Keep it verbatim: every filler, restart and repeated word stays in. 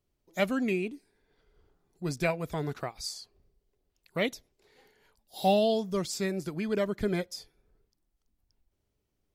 ever need was dealt with on the cross, right? All the sins that we would ever commit